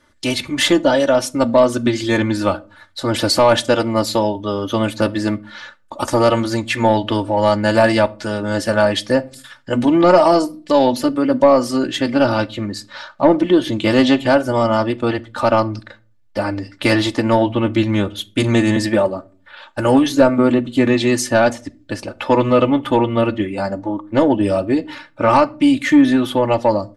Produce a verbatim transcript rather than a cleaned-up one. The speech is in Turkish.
Geçmişe dair aslında bazı bilgilerimiz var. Sonuçta savaşların nasıl olduğu, sonuçta bizim atalarımızın kim olduğu falan, neler yaptığı mesela işte. Yani bunlara az da olsa böyle bazı şeylere hakimiz. Ama biliyorsun gelecek her zaman abi böyle bir karanlık. Yani gelecekte ne olduğunu bilmiyoruz. Bilmediğimiz bir alan. Hani o yüzden böyle bir geleceğe seyahat edip mesela torunlarımın torunları diyor. Yani bu ne oluyor abi? Rahat bir iki yüz yıl sonra falan.